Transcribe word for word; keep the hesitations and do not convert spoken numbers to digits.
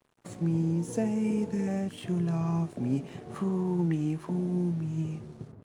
Me say that you love me, fool me, fool me.